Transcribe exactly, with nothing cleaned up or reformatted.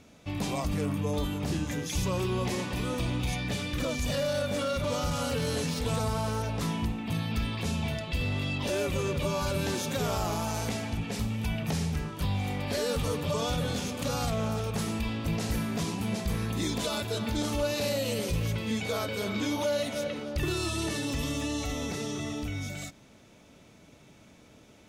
Rock and roll is the son of the blues, 'cause everybody's got, everybody's got, everybody's got. You got the new age, you got the new age blues.